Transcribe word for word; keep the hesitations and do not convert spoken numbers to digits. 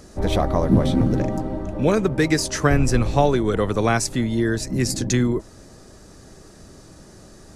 The shot caller question of the day. One of the biggest trends in Hollywood over the last few years is to do